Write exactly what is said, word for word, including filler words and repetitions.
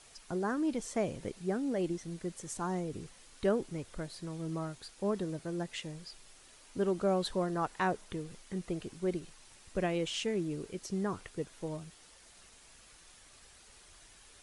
Allow me to say that young ladies in good society don't make personal remarks or deliver lectures. Little girls who are not out do it and think it witty, but I assure you it's not good form.